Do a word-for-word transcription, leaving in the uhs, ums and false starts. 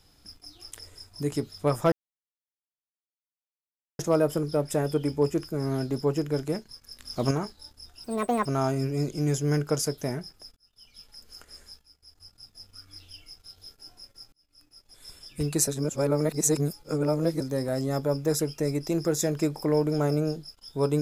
देखिए फर्स्ट वाले ऑप्शन पे आप चाहें तो डिपॉजिट डिपॉजिट करके अपना अपना इन्वेस्टमेंट कर सकते हैं। इनकी सर्च में अवेलेबल देगा। यहाँ पे आप देख सकते हैं कि तीन परसेंट की क्लाउड माइनिंग कोडिंग